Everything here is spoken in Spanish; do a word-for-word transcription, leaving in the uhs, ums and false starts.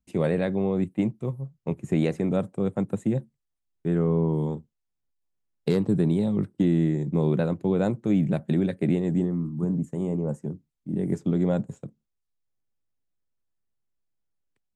que igual era como distinto, aunque seguía siendo harto de fantasía, pero es entretenida porque no dura tampoco tanto y las películas que tiene tienen buen diseño de animación. Diría que eso es lo que más te